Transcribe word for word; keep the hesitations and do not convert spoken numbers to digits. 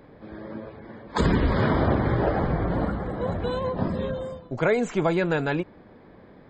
Украинский военный аналитик